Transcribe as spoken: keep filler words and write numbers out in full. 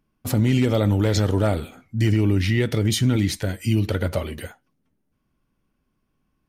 Família de la noblesa rural, d'ideologia tradicionalista i ultracatòlica.